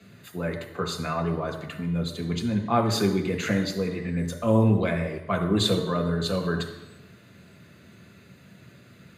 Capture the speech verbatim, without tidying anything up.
conflict personality-wise between those two, which then obviously would get translated in its own way by the Russo brothers over to